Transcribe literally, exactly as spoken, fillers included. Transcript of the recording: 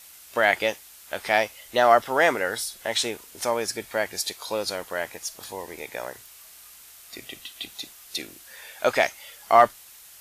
bracket. Okay, now our parameters, actually, it's always good practice to close our brackets before we get going. Do, do, do, do, do, do. Okay, our